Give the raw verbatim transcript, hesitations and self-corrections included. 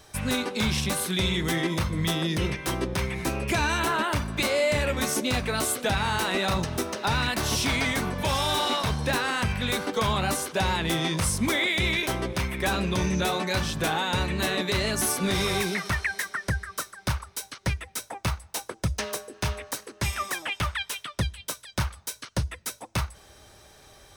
И счастливый мир, как первый снег растаял, отчего так легко расстались мы в канун долгожданной весны.